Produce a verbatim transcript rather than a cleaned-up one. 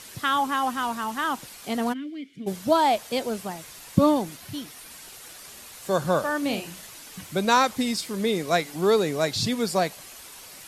how, how, how, how, how. And then when I went to what, it was like, boom, peace. For her. For me. But not peace for me. Like, really, like, she was like,